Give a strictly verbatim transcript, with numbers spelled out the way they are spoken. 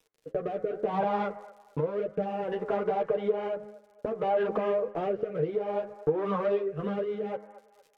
तबहतर तारा मोरथा निजकर दा करिया सब बैल को आसम हरिया पूर्ण होए हमारी याद